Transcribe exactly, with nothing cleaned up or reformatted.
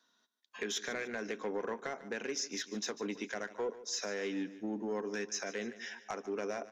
Euskararen aldeko borroka, berriz, hizkuntza politikarako sailburuordetzaren ardura da